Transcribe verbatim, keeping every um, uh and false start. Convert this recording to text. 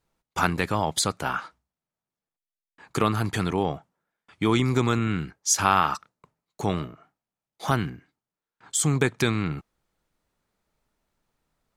반대가 없었다. 그런 한편으로 요임금은 사악, 공, 환, 숭백 등